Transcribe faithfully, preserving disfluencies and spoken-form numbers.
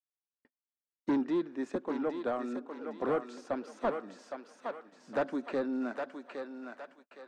Indeed, the second Indeed, lockdown the second brought some sadness that we can that we can that we can